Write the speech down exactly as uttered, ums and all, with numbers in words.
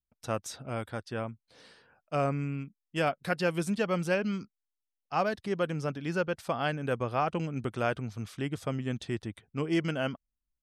hat, äh, Katja. Ähm, ja, Katja, wir sind ja beim selben Arbeitgeber, dem Sankt Elisabeth Verein, in der Beratung und Begleitung von Pflegefamilien tätig, nur eben in einem